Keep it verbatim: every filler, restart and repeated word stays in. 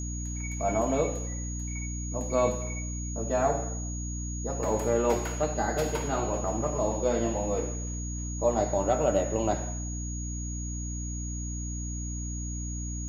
và nấu nước, nấu cơm, nấu cháo rất là ok luôn. Tất cả các chức năng hoạt động rất là ok nha mọi người. Con này còn rất là đẹp luôn này.